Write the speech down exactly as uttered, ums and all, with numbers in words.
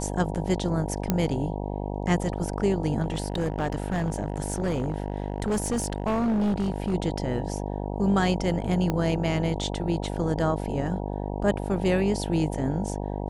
efforts of the Vigilance Committee, as it was clearly understood by the Friends of the Slave, to assist all needy fugitives who might in any way manage to reach Philadelphia, but for various reasons